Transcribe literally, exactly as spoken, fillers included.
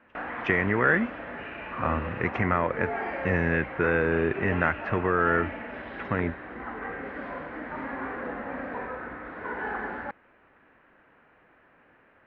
January. Um, it came out at, in the in October twenty.